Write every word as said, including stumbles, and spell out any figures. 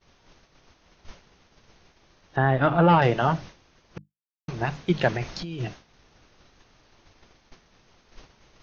ใช่เอออร่อยเนาะนะกินกับแม็กกี้เนี่ย